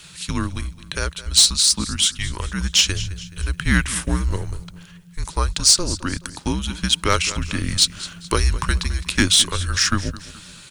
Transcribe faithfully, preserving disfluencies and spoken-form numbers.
Keelerly tapped Missus Sliderskew under the chin and appeared, for the moment, inclined to celebrate the close of his bachelor days by imprinting a kiss on her shriveled